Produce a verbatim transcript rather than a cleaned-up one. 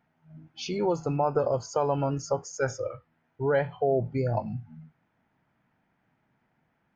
She was the mother of Solomon's successor, Rehoboam.